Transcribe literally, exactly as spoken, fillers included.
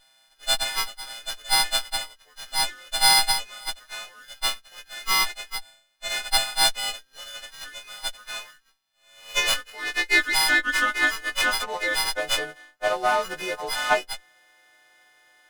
Allow the vehicle's height